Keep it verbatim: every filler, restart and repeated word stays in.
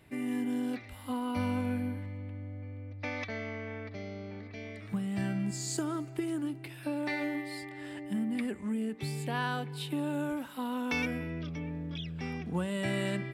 When something occurs and it rips out your heart, when